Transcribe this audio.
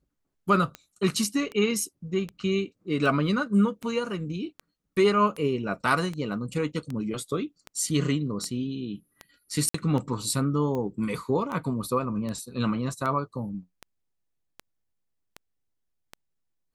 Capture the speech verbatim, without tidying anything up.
Bueno, el chiste es de que eh, la mañana no podía rendir, pero eh, la tarde y en la noche ahorita como yo estoy, sí rindo, sí, sí estoy como procesando mejor a como estaba en la mañana. En la mañana estaba con